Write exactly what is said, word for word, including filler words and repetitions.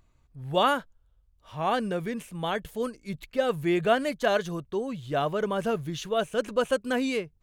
व्वा! हा नवीन स्मार्टफोन इतक्या वेगाने चार्ज होतो यावर माझा विश्वासच बसत नाहीये!